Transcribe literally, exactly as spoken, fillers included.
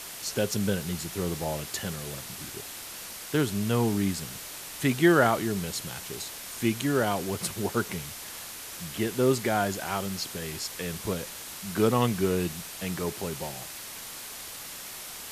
Stetson Bennett needs to throw the ball to ten or eleven people. There's no reason. Figure out your mismatches. Figure out what's working. Get those guys out in space and put good on good and go play ball.